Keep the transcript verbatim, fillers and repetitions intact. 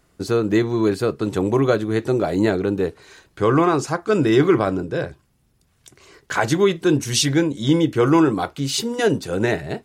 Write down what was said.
그래서 내부에서 어떤 정보를 가지고 했던 거 아니냐. 그런데 변론한 사건 내역을 봤는데 가지고 있던 주식은 이미 변론을 맡기 십 년 전에